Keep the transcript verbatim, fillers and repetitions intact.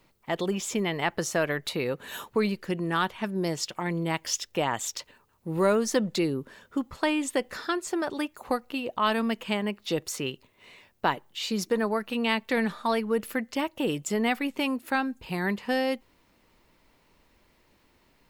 at least seen an episode or two where you could not have missed our next guest, Rose Abdoo, who plays the consummately quirky auto mechanic Gypsy. But she's been a working actor in Hollywood for decades in everything from Parenthood